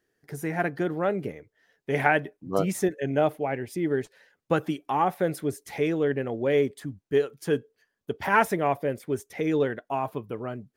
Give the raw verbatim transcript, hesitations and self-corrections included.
because they had a good run game. They had right. decent enough wide receivers, but the offense was tailored in a way to build to the passing offense was tailored off of the run